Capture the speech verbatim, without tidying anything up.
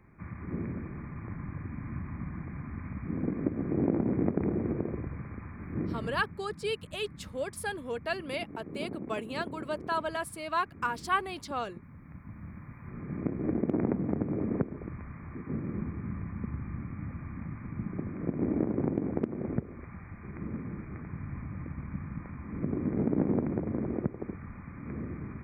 हमरा कोच्चिक एहि छोट सन होटलमे एतेक बढ़िया गुणवत्तावला सेवाक आशा नहि छल!